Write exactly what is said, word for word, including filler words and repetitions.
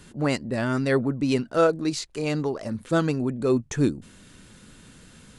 went down, there would be an ugly scandal, and Fleming would go too.